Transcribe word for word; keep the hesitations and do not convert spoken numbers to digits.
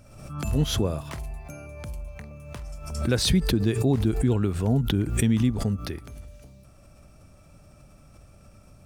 Bonsoir. La suite des Hauts de Hurlevent de Emily Brontë.